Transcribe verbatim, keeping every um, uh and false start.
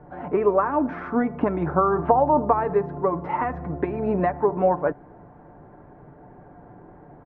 A loud shriek can be heard, followed by this grotesque baby necromorph